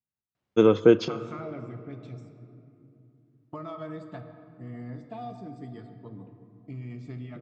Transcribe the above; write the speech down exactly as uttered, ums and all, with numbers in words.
De las fechas. Ajá, las de fechas. Bueno, a ver, esta. Eh, está sencilla, supongo. Eh, sería